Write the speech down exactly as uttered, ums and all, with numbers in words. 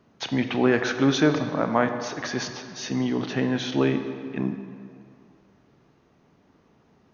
it's mutually exclusive. It might exist simultaneously in